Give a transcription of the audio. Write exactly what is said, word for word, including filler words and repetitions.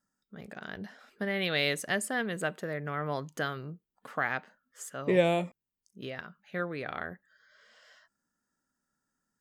My God. But anyways, S M is up to their normal dumb crap. So yeah. Yeah, here we are.